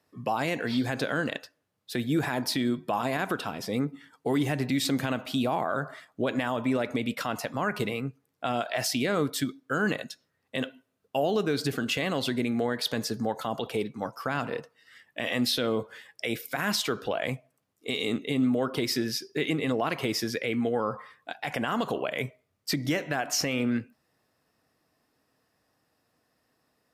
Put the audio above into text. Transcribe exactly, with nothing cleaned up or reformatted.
buy it or you had to earn it. So you had to buy advertising or you had to do some kind of P R, what now would be like maybe content marketing, uh, S E O to earn it. And all of those different channels are getting more expensive, more complicated, more crowded. And so a faster play in, in more cases, in, in a lot of cases, a more economical way to get that same